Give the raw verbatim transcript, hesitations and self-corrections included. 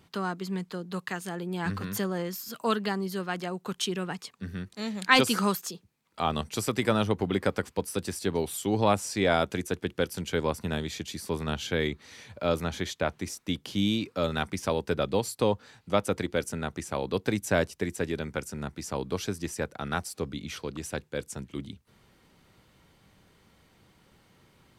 to, aby sme to dokázali nejako mm-hmm. celé zorganizovať a ukočírovať. Mm-hmm. Mm-hmm. Aj čo tých hostí. Áno, čo sa týka nášho publika, tak v podstate s tebou súhlasia. tridsaťpäť percent, čo je vlastne najvyššie číslo z našej, z našej štatistiky, napísalo teda do sto, dvadsaťtri percent napísalo do tridsať, tridsaťjeden percent napísalo do šesťdesiat a nad sto by išlo desať percent ľudí.